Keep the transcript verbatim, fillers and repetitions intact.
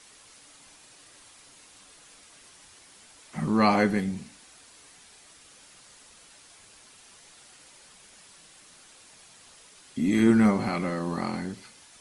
arriving you know how to arrive.